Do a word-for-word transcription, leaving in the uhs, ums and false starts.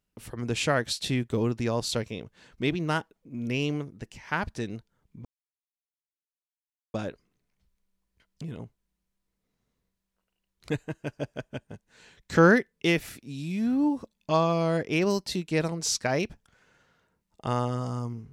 from the Sharks to go to the All-Star game. Maybe not name the captain, but, you know. Kurt, if you are able to get on Skype, um,